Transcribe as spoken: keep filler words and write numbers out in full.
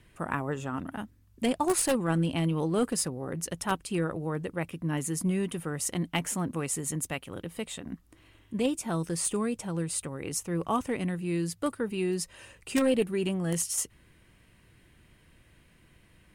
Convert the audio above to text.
for our genre. They also run the annual Locus Awards, a top-tier award that recognizes new, diverse, and excellent voices in speculative fiction. They tell the storyteller's stories through author interviews, book reviews, curated reading lists,